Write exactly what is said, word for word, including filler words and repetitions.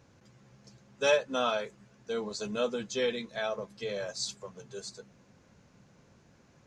That night there was another jetting out of gas from the distant